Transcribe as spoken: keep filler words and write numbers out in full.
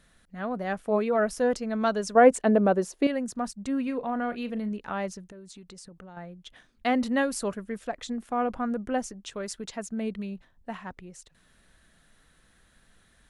Now, therefore, you are asserting a mother's rights, and a mother's feelings must do you honour even in the eyes of those you disoblige, and no sort of reflection fall upon the blessed choice which has made me the happiest.